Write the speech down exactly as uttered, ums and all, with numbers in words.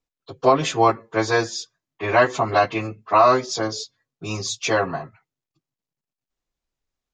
The Polish word "prezes", derived from Latin "praeses", means chairman.